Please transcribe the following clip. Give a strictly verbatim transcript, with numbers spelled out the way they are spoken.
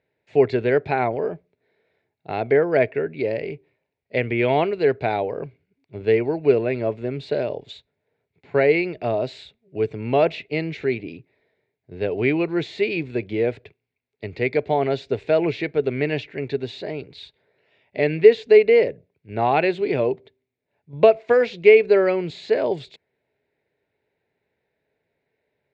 For to their power I bear record, yea, and beyond their power they were willing of themselves, praying us with much entreaty that we would receive the gift and take upon us the fellowship of the ministering to the saints. And this they did, not as we hoped, but first gave their own selves